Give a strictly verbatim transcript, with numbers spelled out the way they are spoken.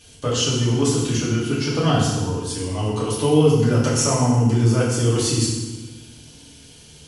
Вперше з'явилося в тисяча дев'ятсот чотирнадцятому році. Вона використовувалась для так само мобілізації російських